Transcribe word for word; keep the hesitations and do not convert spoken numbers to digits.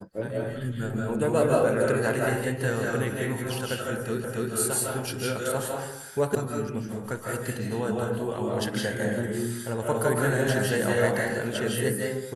الموضوع بقى بقى معتمد عليك إن انت ربنا يكرمك وتشتغل في الطريق الطريق الصح وتمشي طريقك صح. واكيد مش بفكر في حته اللي هو الدكتور او المشاكل اللي هتقابلني. انا بفكر ان انا امشي ازاي او حياتي هتبقى ماشيه ازاي.